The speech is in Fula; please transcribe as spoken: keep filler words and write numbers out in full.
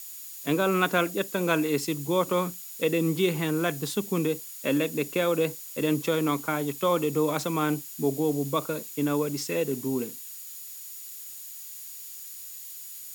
e ngal natal ƴettangal e site goto eɗen jiya hen ladde sukkunde e leɗɗe kewɗe eɗen coyno kaaje towɗe dow asaman mo goobu baka ina waɗi seeɗa duule.